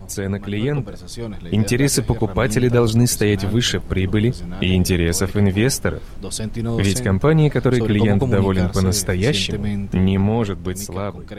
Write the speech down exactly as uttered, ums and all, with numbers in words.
цены клиента. Интересы покупателей должны стоять выше прибыли и интересов инвесторов. Ведь компания, которой клиент доволен по-настоящему, не может быть слабой.